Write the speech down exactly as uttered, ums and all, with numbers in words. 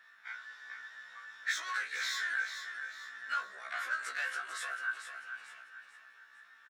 说的也是，那我的分子该怎么算呢？